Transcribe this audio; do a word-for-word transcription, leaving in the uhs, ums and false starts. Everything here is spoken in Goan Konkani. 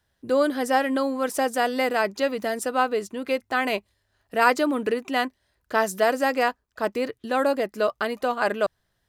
दोन हजार णव वर्सा जाल्ले राज्य विधानसभा वेंचणुकेंत ताणें राजमुंड्रींतल्यान खासदार जाग्या खातीर लढो घेतलो आनी तो हारलो.